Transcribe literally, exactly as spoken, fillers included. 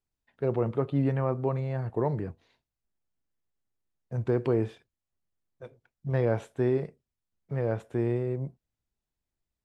Pero por ejemplo aquí viene Bad Bunny a Colombia. Entonces pues me gasté, me gasté